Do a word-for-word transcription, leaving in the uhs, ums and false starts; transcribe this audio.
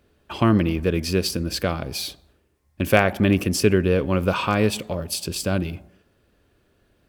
harmony that exists in the skies. In fact, many considered it one of the highest arts to study.